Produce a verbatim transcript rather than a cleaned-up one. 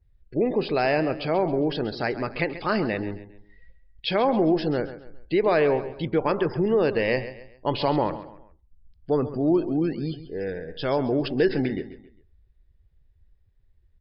Brunkulslejren og tørvemoserne sig markant fra hinanden. Tørvemoserne, det var jo de berømte hundrede dage om sommeren, hvor man boede ude i øh, tørvemosen med familie.